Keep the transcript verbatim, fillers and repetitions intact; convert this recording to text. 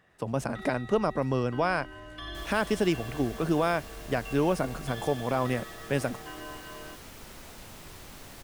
ผสมผสานกันเพื่อมาประเมินว่าถ้าทฤษฎีผมถูกก็คือว่าอยากรู้ว่าสังคมของเราเนี่ยเป็นสัง